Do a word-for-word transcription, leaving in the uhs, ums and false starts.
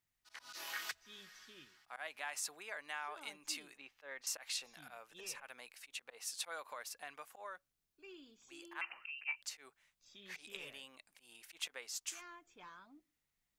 Alright guys, so we are now into the third section of this How to Make Future-Based tutorial course, and before we add to creating the future-based